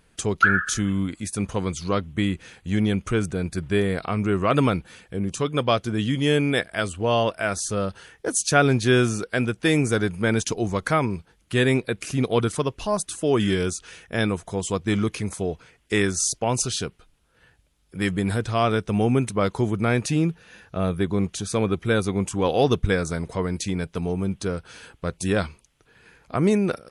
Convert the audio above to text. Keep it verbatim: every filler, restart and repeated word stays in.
talking to Eastern Province Rugby Union President there, Andre Rademan. And we're talking about the union as well as uh, its challenges and the things that it managed to overcome, getting a clean audit for the past four years. And of course, what they're looking for is sponsorship. They've been hit hard at the moment by COVID nineteen. Uh, they're going to, some of the players are going to, well, all the players are in quarantine at the moment. Uh, but yeah, I mean,